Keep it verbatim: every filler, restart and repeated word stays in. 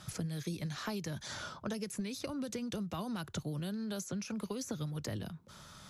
Raffinerie in Heide. Und da geht es nicht unbedingt um Baumarktdrohnen, das sind schon größere Modelle.